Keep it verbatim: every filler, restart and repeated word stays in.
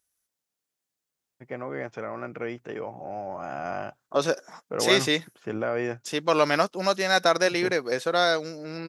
Que no, que cancelaron una entrevista y yo, oh, ah. O sea, pero sí, bueno, sí. Si es la vida. Sí, por lo menos uno tiene la tarde libre. Eso era un, un,